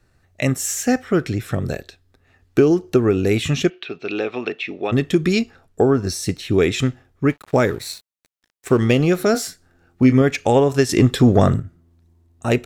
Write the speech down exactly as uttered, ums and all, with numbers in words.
And separately from that, build the relationship to the level that you want it to be or the situation requires. For many of us, we merge all of this into one. I